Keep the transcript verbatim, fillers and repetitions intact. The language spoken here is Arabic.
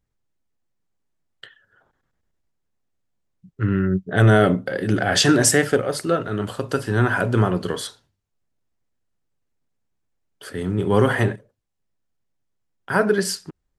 أمم، انا عشان اسافر اصلا انا مخطط ان انا هقدم على دراسة. فاهمني، واروح هنا هدرس.